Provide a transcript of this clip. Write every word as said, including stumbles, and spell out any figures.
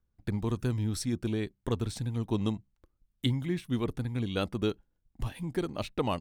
നാട്ടിൻപുറത്തെ മ്യൂസിയത്തിലെ പ്രദർശനങ്ങൾക്കൊന്നും English വിവർത്തനങ്ങളില്ലാത്തത് ഭയങ്കര നഷ്ടമാണ്.